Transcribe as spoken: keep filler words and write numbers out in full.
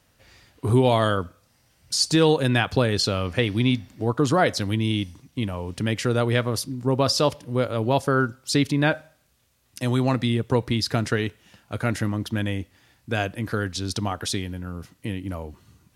who are still in that place of, hey, we need workers' rights and we need, you know, to make sure that we have a robust self a welfare safety net. And we want to be a pro-peace country, a country amongst many that encourages democracy and, inter, you know,